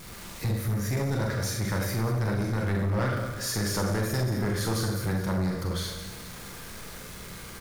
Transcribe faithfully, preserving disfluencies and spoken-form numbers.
En función de la clasificación de la Liga regular se establecen diversos enfrentamientos.